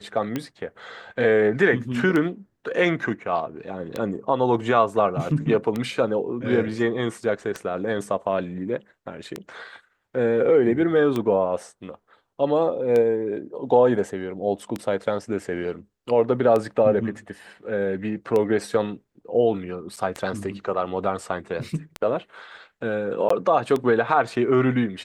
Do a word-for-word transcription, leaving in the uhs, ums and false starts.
çıkan müzik ya. Ee, direkt Hı hı. türün en kökü abi. Yani hani analog cihazlarla artık yapılmış hani o Evet. duyabileceğin en sıcak seslerle, en saf haliyle her şeyin. Ee, Hı öyle bir hı. mevzu Goa aslında. Ama e, Goa'yı da seviyorum. Old School Psytrance'i de seviyorum. Orada birazcık Hı daha hı. repetitif e, bir progresyon olmuyor Hı hı. Psytrance'deki kadar, modern Psytrance'deki kadar. Ee, orada daha çok böyle her şey örülüymüş